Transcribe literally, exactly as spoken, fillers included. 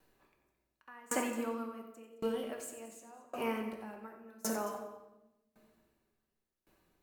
I studied viola with Danny Willett of C S O and uh, Martin Nosedal